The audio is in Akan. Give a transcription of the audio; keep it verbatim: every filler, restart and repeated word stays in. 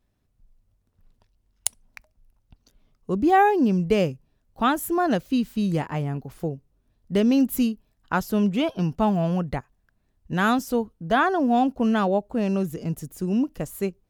Obiara nyim dɛ kwansema na Fifi ya ayankofo. Deminti asomdwe mpa hon ho da. Nanso, daa ne hon ko na wokoe no ze ntetewum kese